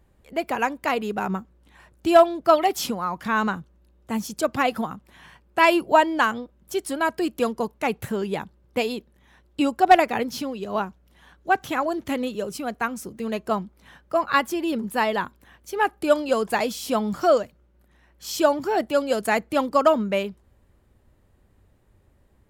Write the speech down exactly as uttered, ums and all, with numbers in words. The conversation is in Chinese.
咧甲咱介入啊嘛，中国咧唱后骹嘛，但是足歹看。台湾人即阵啊对中国介讨厌。第一，又搁要来甲恁抢药啊！我听阮天利药厂的董事长咧讲，讲阿姊你毋知啦，即摆中药材上好诶，上好诶中药材中国拢毋卖。